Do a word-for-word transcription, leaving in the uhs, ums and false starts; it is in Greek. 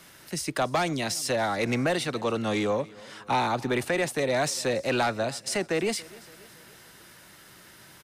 Θέση καμπάνιας ενημέρωση για τον κορονοϊό από την περιφέρεια Στερεάς Ελλάδας σε εταιρείες